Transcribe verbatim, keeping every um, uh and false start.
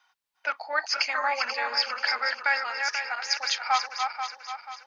The quartz camera windows were covered by lens caps which popped.